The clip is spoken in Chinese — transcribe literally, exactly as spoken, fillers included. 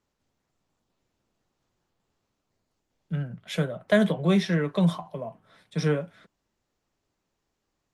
嗯，是的，但是总归是更好了，就是